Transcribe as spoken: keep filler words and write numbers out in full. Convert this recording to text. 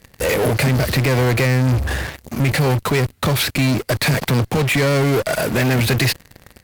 it all came back together again. Mikhail Kwiatkowski attacked on the Poggio, uh, then there was a dis-